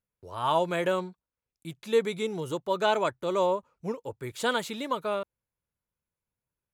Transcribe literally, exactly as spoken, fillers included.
वाव मॅडम, इतले बेगीन म्हजो पगार वाडटलो म्हूण अपेक्षा नाशिल्ली म्हाका!